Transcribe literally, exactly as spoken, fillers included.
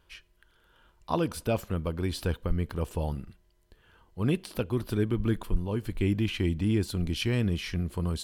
Alex Daphne begrüßt euch beim Mikrofon. Und jetzt der kurze Überblick von läufigen jüdischen Ideen und Geschehnissen von